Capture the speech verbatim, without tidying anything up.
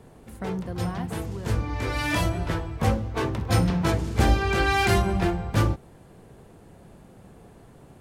From the last will.